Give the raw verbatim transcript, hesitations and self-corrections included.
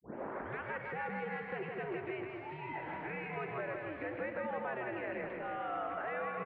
Nakasyabi na sa isang gabi, three-foot para sikat. Kwento mo kung paano nangyari. Uh, ayaw